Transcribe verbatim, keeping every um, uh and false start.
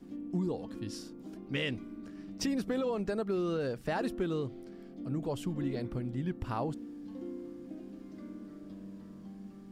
Udover quiz. Men tiende spillerunde, den er blevet færdigspillet. Og nu går Superligaen på en lille pause.